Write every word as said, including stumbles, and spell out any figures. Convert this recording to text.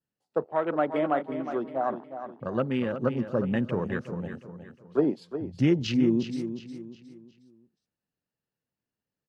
the part of my game I can usually count. Well, let me uh, let me play mentor here for a minute. Please, please. Did you